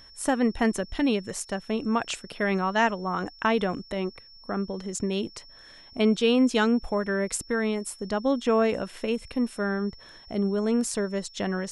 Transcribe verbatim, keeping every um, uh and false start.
Seven pence a penny of this stuff ain't much for carrying all that along, I don't think, grumbled his mate, and Jane's young porter experienced the double joy of faith confirmed and willing service generously